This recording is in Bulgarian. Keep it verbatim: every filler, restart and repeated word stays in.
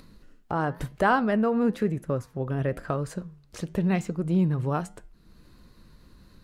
А, да, мен много ме очуди този слоган Red House след тринайсет години на власт.